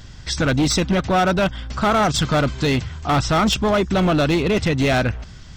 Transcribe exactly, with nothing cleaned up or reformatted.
ekstraditsiya etmek barada karar çıkarıpdy. Assange bu ayıplamaları ret edýär.